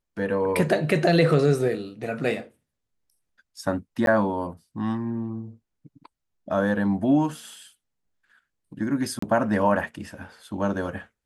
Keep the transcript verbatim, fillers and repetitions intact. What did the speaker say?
¿Qué Pero tan, qué tan lejos es del, de la playa? Santiago, mm, a ver, en bus, yo creo que su par de horas quizás, su par de horas.